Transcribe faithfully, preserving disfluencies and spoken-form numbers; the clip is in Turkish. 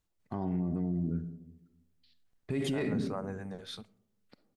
Anladım abi. Sen Peki mesela ne dinliyorsun?